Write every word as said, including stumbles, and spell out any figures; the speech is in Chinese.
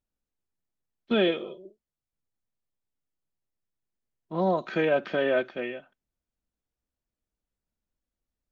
对，哦，可以啊，可以啊，可以啊。